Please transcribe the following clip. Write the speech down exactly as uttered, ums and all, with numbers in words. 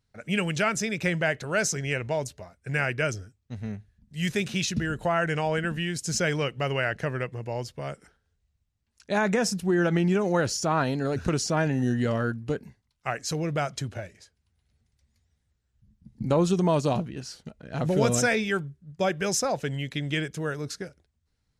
You know, when John Cena came back to wrestling, he had a bald spot, and now he doesn't. Mm-hmm. Do you think he should be required in all interviews to say, look, by the way, I covered up my bald spot? Yeah, I guess it's weird. I mean, you don't wear a sign or like put a sign in your yard, but... All right, so what about toupees? Those are the most obvious. I but let's like. say you're like Bill Self and you can get it to where it looks good.